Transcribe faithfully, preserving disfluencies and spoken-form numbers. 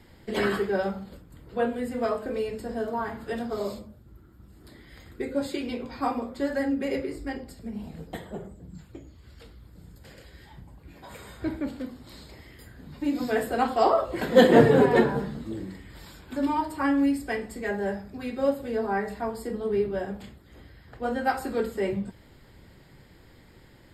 years ago when Lizzie welcomed me into her life and home, because she knew how much her then babies meant to me. Even worse than I thought. The more time we spent together, we both realised how similar we were. Whether that's a good thing